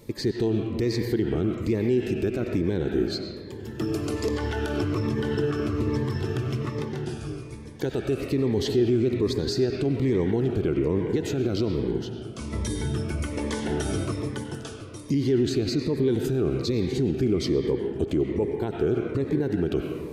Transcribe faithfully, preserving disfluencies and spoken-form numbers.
Εξαιτών Ντέζι Φρίμαν διανύει την τέταρτη ημέρα της. Κατατέθηκε νομοσχέδιο για την προστασία των πληρωμών υπερορριών για τους εργαζόμενους. Η γερουσιαστή των φιλελευθέρων Τζέιν Χιούν δήλωσε ότι ο Μπομπ Κάτερ πρέπει να αντιμετωπίσει